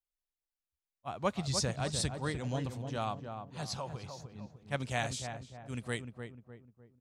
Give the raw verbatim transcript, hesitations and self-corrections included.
Uh, what could you uh, say? I just say great and wonderful job, as always. Kevin Cash, doing a great, doing a great, doing a great.